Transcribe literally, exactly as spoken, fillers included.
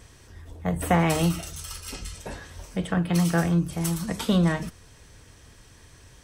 Let's say, which one can I go into? A keynote.